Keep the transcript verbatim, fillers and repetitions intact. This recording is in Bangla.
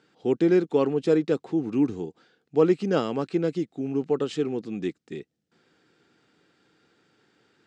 হোটেলের কর্মচারীটা খুব রূঢ়, বলে কিনা আমাকে নাকি কুমড়ো পটাশের মতন দেখতে।